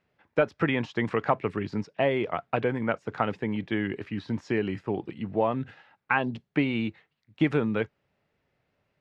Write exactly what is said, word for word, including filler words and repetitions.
That's pretty interesting for a couple of reasons. A, I don't think that's the kind of thing you do if you sincerely thought that you won. And B, given the